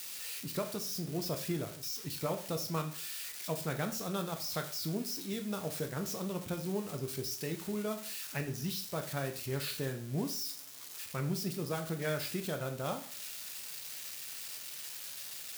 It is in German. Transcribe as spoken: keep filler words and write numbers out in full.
Ich glaube, dass es ein großer Fehler ist. Ich glaube, dass man auf einer ganz anderen Abstraktionsebene, auch für ganz andere Personen, also für Stakeholder, eine Sichtbarkeit herstellen muss. Man muss nicht nur sagen können, ja, das steht ja dann da.